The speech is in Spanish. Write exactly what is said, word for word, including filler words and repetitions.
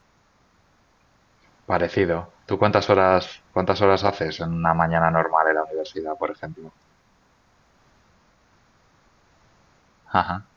Parecido. ¿Tú cuántas horas, cuántas horas haces en una mañana normal en la universidad, por ejemplo? Ajá.